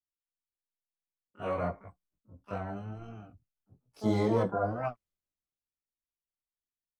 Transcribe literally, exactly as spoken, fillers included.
Europa. Então, que ele é bom